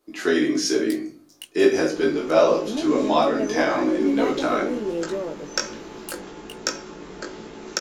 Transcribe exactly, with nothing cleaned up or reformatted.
trading city. It has been developed to a modern town in no time.